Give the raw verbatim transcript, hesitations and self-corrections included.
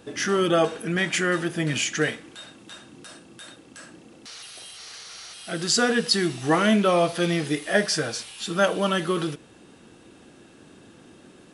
True it up and make sure everything is straight. I've decided to grind off any of the excess so that when I go to the